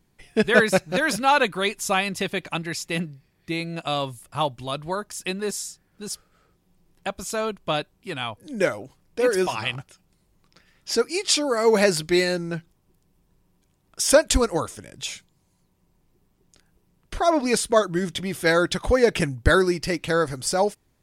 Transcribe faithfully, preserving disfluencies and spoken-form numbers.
there's there's not a great scientific understanding of how blood works in this this episode, but you know, no, there is fine. Not. So Ichiro has been sent to an orphanage. Probably a smart move, to be fair. Takuya can barely take care of himself.